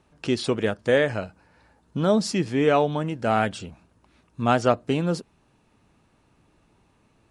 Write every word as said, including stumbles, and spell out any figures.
que sobre a terra não se vê a humanidade, mas apenas